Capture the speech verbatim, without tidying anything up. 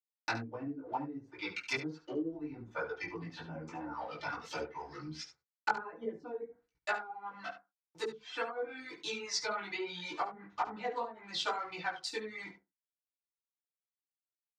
And when when is the gig? Give us all the info that people need to know now about the folklore rooms. Uh, yeah, so um, the show is going to be, I'm, I'm headlining the show, and we have two